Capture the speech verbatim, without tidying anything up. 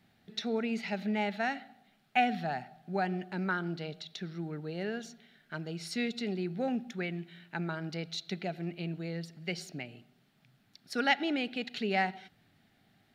The Tories have never, ever won a mandate to rule Wales, and they certainly won't win a mandate to govern in Wales this May. So let me make it clear